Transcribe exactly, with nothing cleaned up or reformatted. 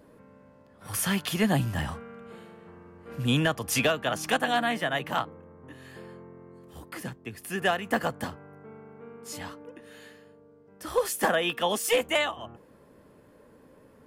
抑えきれないんだよ。みんなと違うから仕方がないじゃないか。僕だって普通でありたかった。じゃあ、どうしたらいいか教えてよ。